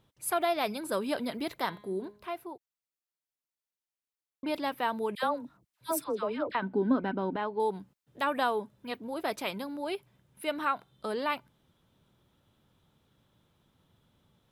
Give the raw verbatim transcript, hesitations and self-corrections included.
Sau đây là những dấu hiệu nhận biết cảm cúm, thai phụ. Đặc biệt là vào mùa đông, một số dấu hiệu cảm cúm ở bà bầu bao gồm đau đầu, nghẹt mũi và chảy nước mũi, viêm họng, ớn lạnh.